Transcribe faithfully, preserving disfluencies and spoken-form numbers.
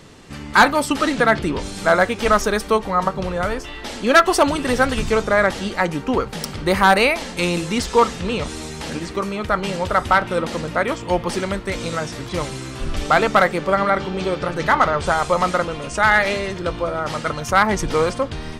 Algo súper interactivo. La verdad que quiero hacer esto con ambas comunidades. Y una cosa muy interesante que quiero traer aquí a YouTube. Dejaré el Discord mío. El Discord mío también en otra parte de los comentarios. O posiblemente en la descripción. ¿Vale? Para que puedan hablar conmigo detrás de cámara. O sea, puedan mandarme mensajes. Yo les pueda mandar mensajes y todo esto.